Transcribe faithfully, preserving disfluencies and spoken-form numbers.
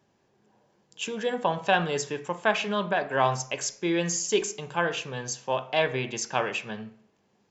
Children from families with professional backgrounds experience six encouragements for every discouragement.